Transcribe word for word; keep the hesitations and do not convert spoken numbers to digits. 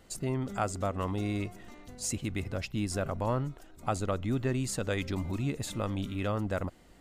هستیم از برنامه صحی بهداشتی ضربان از رادیو دری صدای جمهوری اسلامی ایران در